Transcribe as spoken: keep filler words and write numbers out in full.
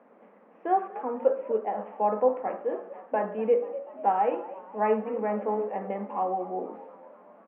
Served comfort food at affordable prices, but did it by rising rentals and manpower woes.